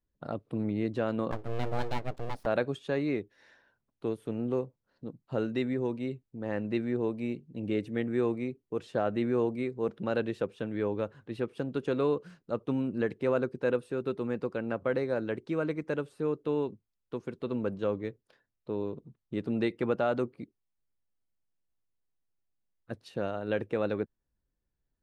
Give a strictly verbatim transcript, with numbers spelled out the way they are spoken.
अब तुम ये जानो, अब हमने बोला कि तुम्हें सारा कुछ चाहिए, तो सुन लो। हल्दी भी होगी, मेहंदी भी होगी, एंगेजमेंट भी होगी, और शादी भी होगी, और तुम्हारा रिसेप्शन भी होगा। रिसेप्शन तो चलो, अब तुम लड़के वालों की तरफ से हो तो तुम्हें तो करना पड़ेगा, लड़की वाले की तरफ से हो तो तो फिर तो तुम बच जाओगे। तो ये तुम देख के बता दो कि। अच्छा, लड़के वालों के।